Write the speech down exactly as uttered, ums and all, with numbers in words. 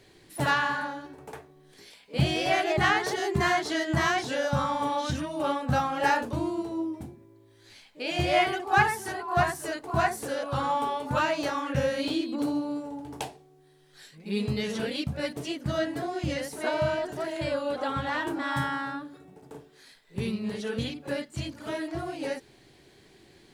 Fa. Et elle nage, nage, nage en jouant dans la boue. Et elle coasse, coasse, coasse en voyant le hibou. Une jolie petite grenouille saute très haut dans la mare. Une jolie petite grenouille